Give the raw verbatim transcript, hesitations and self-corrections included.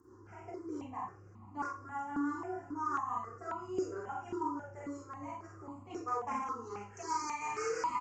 ก็จะมีแบบดอกไม้มาเจ้าหญิงแล้วก็มองจะมีมาเล่นคุกติ่งเบาๆอย่างเงี้ยแก